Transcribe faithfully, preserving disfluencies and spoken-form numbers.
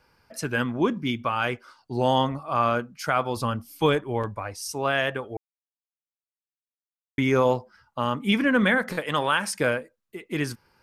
to them would be by long uh, travels on foot or by sled or wheel. Um, even in America, in Alaska, it, it is